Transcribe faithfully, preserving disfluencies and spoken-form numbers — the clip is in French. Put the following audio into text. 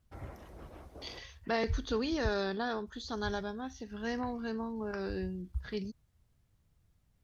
Bah écoute, oui, euh, là en plus en Alabama, c'est vraiment vraiment euh, très libre.